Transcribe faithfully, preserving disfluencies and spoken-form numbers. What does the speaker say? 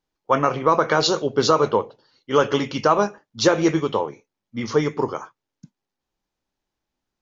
Quan arribava a casa ho pesava tot, i la que li quitava ja havia begut oli: m'hi feia purgar.